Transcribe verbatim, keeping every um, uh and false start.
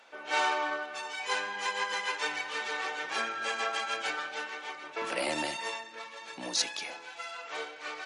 Время музыки.